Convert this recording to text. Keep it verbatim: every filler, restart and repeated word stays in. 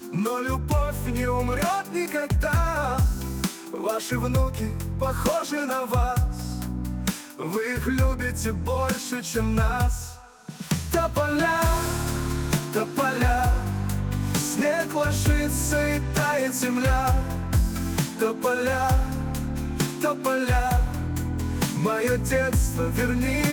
Но любовь не умрет никогда. Ваши внуки похожи на вас. Вы их любите больше, чем нас. Тополя, тополя, снег ложится и тает земля. Тополя, тополя, мое детство верни.